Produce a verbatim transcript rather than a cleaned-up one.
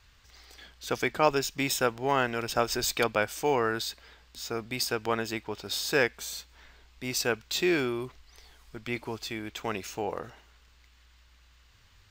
So if we call this b sub one, notice how this is scaled by fours, so b sub one is equal to six. b sub two would be equal to twenty-four.